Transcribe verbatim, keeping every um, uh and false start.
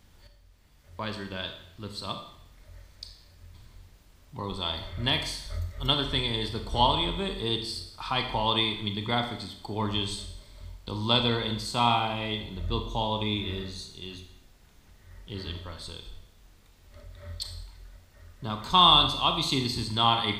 visor that lifts up. Where was I? Next, another thing is the quality of it. It's high quality. I mean, the graphics is gorgeous. The leather inside and the build quality is is is impressive. Now cons, obviously this is not a